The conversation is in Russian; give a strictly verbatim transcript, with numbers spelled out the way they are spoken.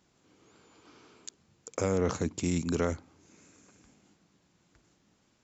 аэрохоккей игра